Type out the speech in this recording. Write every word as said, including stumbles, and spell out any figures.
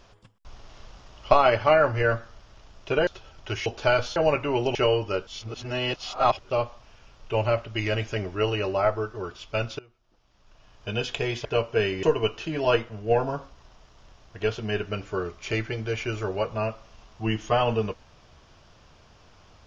Hi, Hiram here. Today, to show test, I want to do a little show that's this stuff. Don't have to be anything really elaborate or expensive. In this case, I set up a sort of a tea light warmer. I guess it may have been for chafing dishes or whatnot. We found in the